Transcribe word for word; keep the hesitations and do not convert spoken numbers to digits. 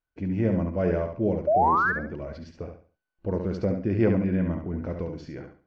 hieman vajaa puolet pohjois-irlantilaisista, protestanttien hieman enemmän kuin katolisia.